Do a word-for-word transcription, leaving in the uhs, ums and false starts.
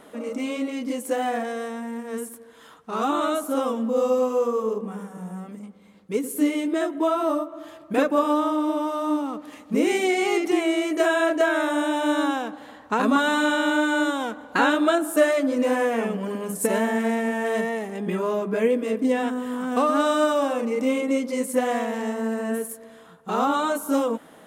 Dili Jesus, awesome bo mami, missy mebo, mebo, nidi dada, ama, ama saying em, say, me o bury me bia, oh, dili Jesus, awesome.